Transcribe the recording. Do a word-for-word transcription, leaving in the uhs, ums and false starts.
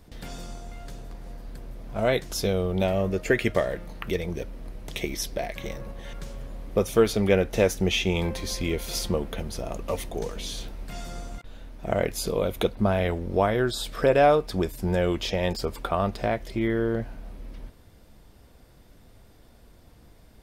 Alright, so now the tricky part, getting the case back in. But first I'm gonna test the machine to see if smoke comes out, of course. Alright, so I've got my wires spread out with no chance of contact here.